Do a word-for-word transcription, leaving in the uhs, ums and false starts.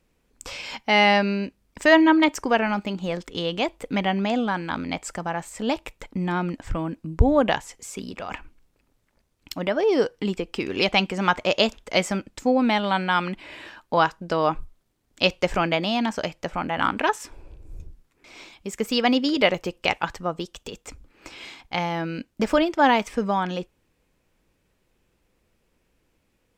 Um, förnamnet skulle vara någonting helt eget, medan mellannamnet ska vara släktnamn från bådas sidor. Och det var ju lite kul. Jag tänker som att ett är som två mellannamn och att då ett är från den enas och ett är från den andras. Vi ska se vad ni vidare tycker att var viktigt. Um, det får inte vara ett för vanligt